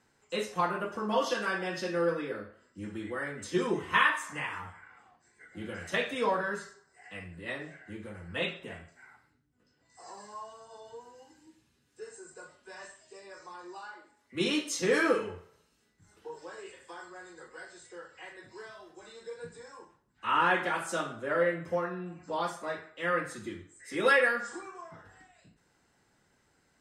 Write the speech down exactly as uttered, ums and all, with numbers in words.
It's part of the promotion I mentioned earlier. You'll be wearing two hats now. You're going to take the orders, and then you're going to make them. Oh, this is the best day of my life. Me too. But wait, if I'm running the register and the grill, what are you going to do? I got some very important boss-like errands to do. See you later.